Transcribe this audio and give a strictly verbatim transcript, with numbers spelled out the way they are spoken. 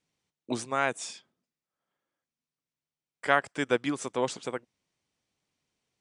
узнать, как ты добился того, чтобы тебя так